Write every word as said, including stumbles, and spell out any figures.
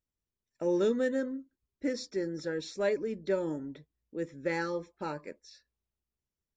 Aluminum pistons are slightly domed with valve pockets.